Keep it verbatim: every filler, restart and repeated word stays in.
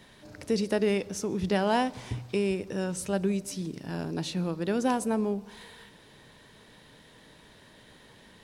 kteří tady jsou už déle, i sledující našeho videozáznamu.